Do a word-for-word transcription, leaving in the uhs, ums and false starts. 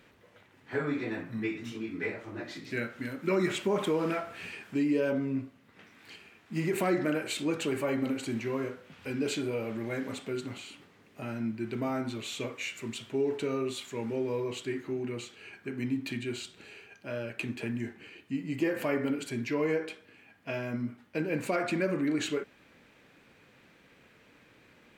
How are we going to make the team even better for next season? Yeah, yeah. No, you're spot on that. The um, you get five minutes, literally five minutes to enjoy it, and this is a relentless business, and the demands are such from supporters, from all the other stakeholders, that we need to just uh, continue. You, you get five minutes to enjoy it, um, and in fact, you never really switch.